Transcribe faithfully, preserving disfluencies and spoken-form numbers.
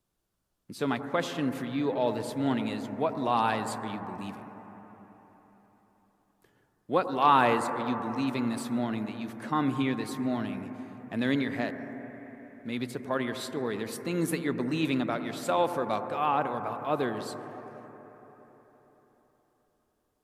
And so my question for you all this morning is, what lies are you believing? What lies are you believing this morning that you've come here this morning and they're in your head? Maybe it's a part of your story. There's things that you're believing about yourself or about God or about others.